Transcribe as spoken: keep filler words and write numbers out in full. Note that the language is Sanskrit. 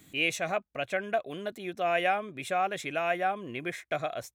एषः प्रचण्ड उन्नतियुतायां विशालशिलायां निविष्टः अस्ति।